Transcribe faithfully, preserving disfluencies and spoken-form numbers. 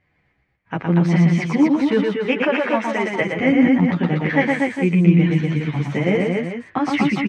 Apprenons ce discours sur l'école française d'Athènes entre la Grèce et l'université française. Ensuite,